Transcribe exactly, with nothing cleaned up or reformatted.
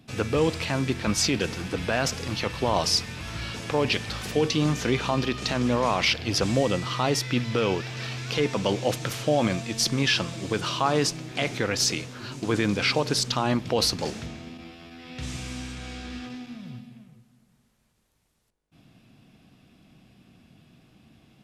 The boat can be considered the best in her class. Project fourteen three ten Mirage is a modern high-speed boat capable of performing its mission with highest accuracy within the shortest time possible.